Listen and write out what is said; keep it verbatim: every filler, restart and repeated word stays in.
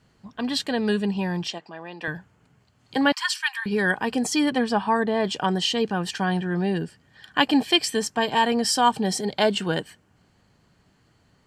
I'm just going to move in here and check my render. In my test render here, I can see that there's a hard edge on the shape I was trying to remove. I can fix this by adding a softness in edge width.